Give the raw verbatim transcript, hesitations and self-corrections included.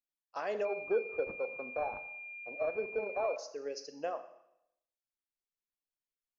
I know good crystal from bad, and everything else there is to know.